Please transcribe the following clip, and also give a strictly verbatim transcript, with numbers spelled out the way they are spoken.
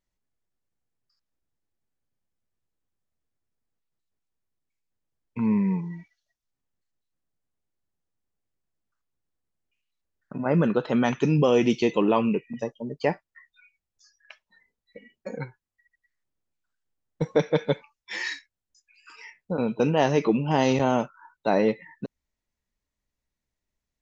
Ừm. Hông mấy mình có thể mang kính bơi đi chơi cầu lông được hông ta cho nó chắc? Ờ, tính ra thấy cũng hay ha, tại